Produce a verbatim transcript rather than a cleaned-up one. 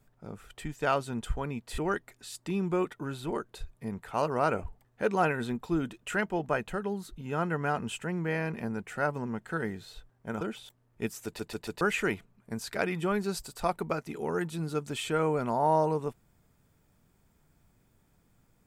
of two thousand twenty-two, Historic Steamboat Resort in Colorado. Headliners include Trampled by Turtles, Yonder Mountain String Band, and the Traveling McCurries, and others. It's the anniversary, and Scotty joins us to talk about the origins of the show and all of the